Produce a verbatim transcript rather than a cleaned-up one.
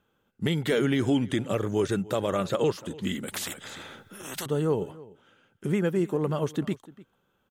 Minkä yli huntin arvoisen tavaransa ostit viimeksi? Tota joo. Viime viikolla mä ostin pikku...